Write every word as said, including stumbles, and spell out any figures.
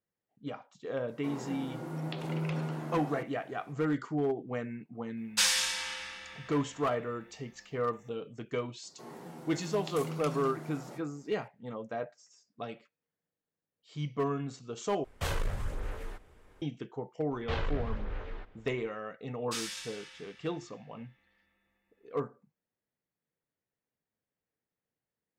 yeah, uh, Daisy. Oh right, yeah, yeah, very cool when when Ghost Rider takes care of the the ghost, which is also clever because because yeah, you know, that's like he burns the soul, the corporeal form there in order to to kill someone, or